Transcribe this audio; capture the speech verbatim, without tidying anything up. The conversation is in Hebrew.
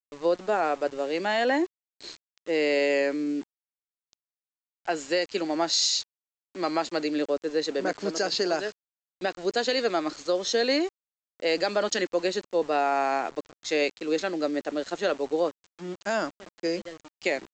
לעבוד בדברים האלה. אז זה כאילו ממש, ממש מדהים לראות את זה. מהקבוצה שלך. מהקבוצה שלי ומהמחזור שלי. גם בנות שאני פוגשת פה, כשכאילו יש לנו גם את המרחב של הבוגרות. אה, אוקיי. כן.